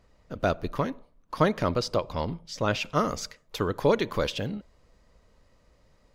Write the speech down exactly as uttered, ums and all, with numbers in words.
about Bitcoin, coincompass dot com slash ask to record your question